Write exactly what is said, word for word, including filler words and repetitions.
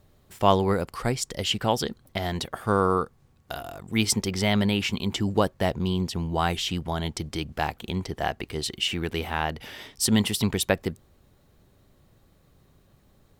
follower of Christ, as she calls it, and her uh, recent examination into what that means and why she wanted to dig back into that, because she really had some interesting perspective